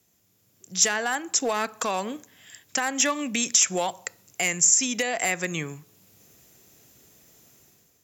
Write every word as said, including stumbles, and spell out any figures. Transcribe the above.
Jalan Tua Kong, Tanjong Beach Walk and Cedar Avenue.